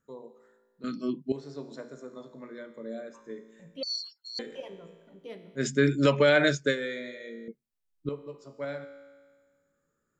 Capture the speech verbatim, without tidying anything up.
o los, los buses o busetes, no sé cómo le llaman por allá, este, entiendo, entiendo. Este, lo puedan, este, lo, lo, se puedan